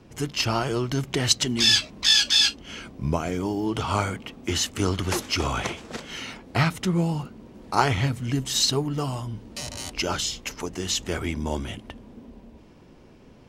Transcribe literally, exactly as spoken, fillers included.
the child of destiny. My old heart is filled with joy. After all, I have lived so long just for this very moment.